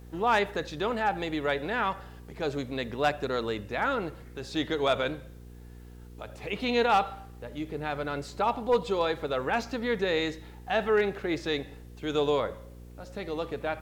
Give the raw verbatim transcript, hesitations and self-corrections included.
life that you don't have maybe right now because we've neglected or laid down the secret weapon, but taking it up that you can have an unstoppable joy for the rest of your days, ever increasing through the Lord. Let's take a look at that